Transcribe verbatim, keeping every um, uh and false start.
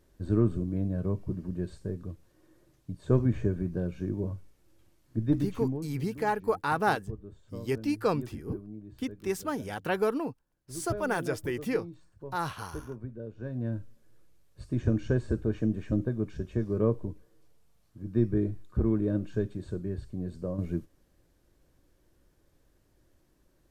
zrozumienia roku dwudziestego. I co by się wydarzyło, gdyby ती को ईभी कारको आवाज यति कम थियो कि त्यसमा यात्रा गर्नु सपना जस्तै थियो। आहा, tego wydarzenia z tysiąc sześćset osiemdziesiątego trzeciego roku, gdyby król Jan trzeci Sobieski nie zdążył.